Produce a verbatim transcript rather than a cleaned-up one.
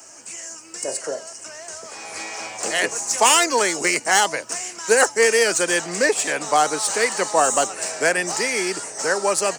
That's correct. And finally, we have it. There it is, an admission by the State Department that indeed there was a